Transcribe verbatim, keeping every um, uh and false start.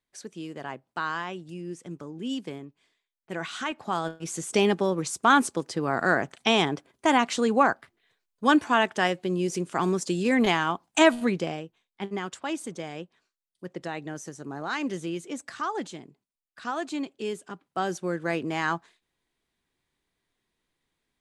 with you that I buy, use, and believe in that are high quality, sustainable, responsible to our earth, and that actually work. One product I have been using for almost a year now, every day, and now twice a day with the diagnosis of my Lyme disease is collagen. Collagen is a buzzword right now.